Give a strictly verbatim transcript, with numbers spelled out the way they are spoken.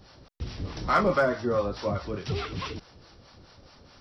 I'm a bad girl, that's why I put it.